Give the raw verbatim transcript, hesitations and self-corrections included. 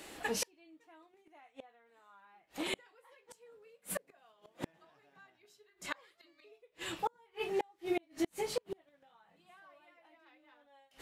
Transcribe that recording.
She didn't tell me that yet or not. That was like two weeks ago. Oh my god, you should have texted me. Well, I didn't know if you made a decision yet or not. Yeah, so yeah, I, I yeah, yeah. Wanna...